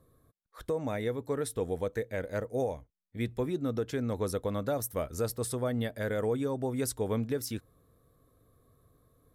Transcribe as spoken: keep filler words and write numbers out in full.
Хто має використовувати ер ер о? Відповідно до чинного законодавства, застосування ер ер о є обов'язковим для всіх